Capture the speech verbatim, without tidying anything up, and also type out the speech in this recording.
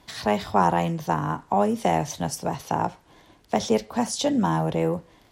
dechrau chwarae'n dda oedd e wythnos diwethaf, felly'r cwestiwn mawr yw,